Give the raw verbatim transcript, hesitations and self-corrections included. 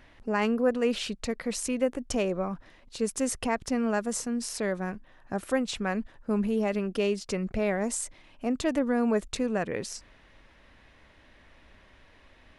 Languidly she took her seat at the table, just as Captain Levison's servant, a Frenchman whom he had engaged in Paris, entered the room with two letters.